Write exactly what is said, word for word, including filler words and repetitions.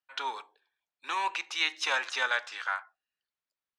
matut nongo gitye cal cal atika.